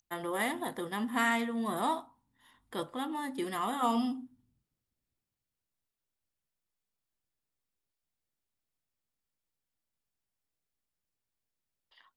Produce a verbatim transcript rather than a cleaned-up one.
Anh đoán là từ năm hai luôn rồi á. Cực lắm á, chịu nổi không?